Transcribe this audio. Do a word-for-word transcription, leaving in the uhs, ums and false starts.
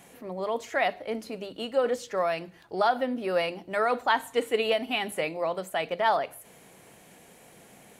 from a little trip into the ego-destroying, love-imbuing, neuroplasticity-enhancing world of psychedelics.